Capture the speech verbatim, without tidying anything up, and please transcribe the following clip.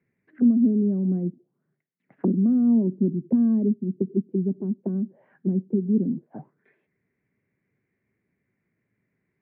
uma reunião mais formal, autoritária, se você precisa passar mais segurança.